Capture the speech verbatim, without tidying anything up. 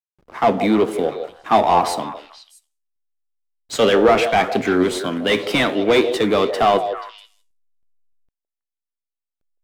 How beautiful, how awesome. So they rush back to Jerusalem. They can't wait to go tell